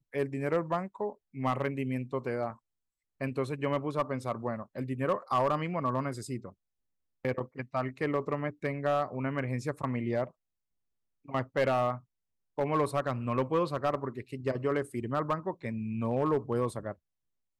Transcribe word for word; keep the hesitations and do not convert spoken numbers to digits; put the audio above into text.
el dinero del banco, más rendimiento te da. Entonces yo me puse a pensar, bueno, el dinero ahora mismo no lo necesito, pero qué tal que el otro mes tenga una emergencia familiar no esperada. ¿Cómo lo sacas? No lo puedo sacar porque es que ya yo le firmé al banco que no lo puedo sacar.